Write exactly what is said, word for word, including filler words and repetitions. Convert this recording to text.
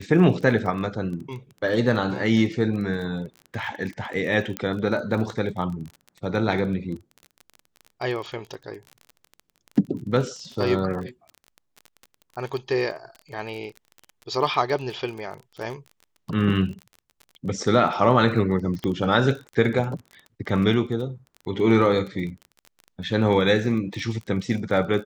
فيلم مختلف عامة، مم. بعيدا عن أي فيلم آه، تح... التحقيقات والكلام ده، لأ ده مختلف عنهم، فده اللي عجبني فيه. ايوه فهمتك، ايوه. بس ف طيب انا كنت يعني بصراحة عجبني الفيلم يعني، فاهم. مم. بس لأ حرام عليك إنك ما كملتوش، أنا عايزك ترجع تكمله كده وتقولي رأيك فيه، عشان هو لازم تشوف التمثيل بتاع براد